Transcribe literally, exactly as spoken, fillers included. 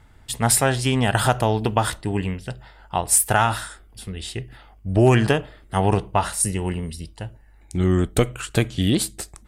наслаждение, рахат алуды бақыт деп ойлаймыз да. Ал страх, сондай ше, больді, наоборот, бақытсыз деп ойлаймыз дейді да. Ну, так, так и есть.